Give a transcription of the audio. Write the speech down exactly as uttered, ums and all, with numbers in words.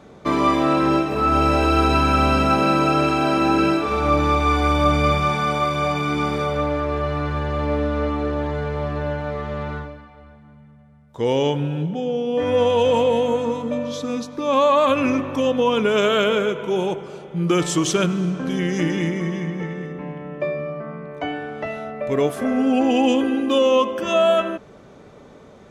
Con voces tal como el eco de su sentir, profundo canto.